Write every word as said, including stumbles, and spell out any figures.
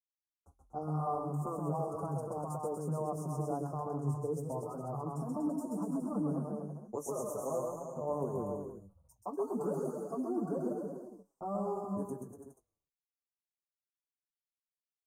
Um, from the all-time prospects, no offseason dot com and his baseball right now. I'm Tim. How you doing, man? What's up, fella? How are we? I'm doing great. I'm doing great. Um,